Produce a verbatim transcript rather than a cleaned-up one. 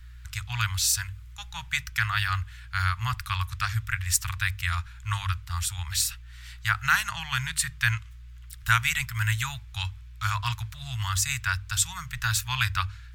olemassa sen koko pitkän ajan matkalla, kun tämä hybridistrategiaa noudatetaan Suomessa. Ja näin ollen nyt sitten tämä viidenkymmenen joukko alkoi puhumaan siitä, että Suomen pitäisi valita